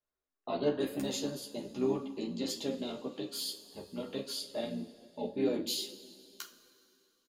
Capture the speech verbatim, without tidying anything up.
Other definitions include ingested narcotics, hypnotics, and opioids.